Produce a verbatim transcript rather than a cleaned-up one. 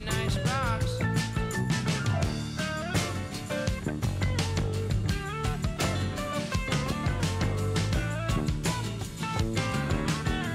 Nice rocks.